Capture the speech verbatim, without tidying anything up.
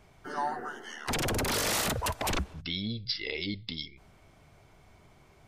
D J D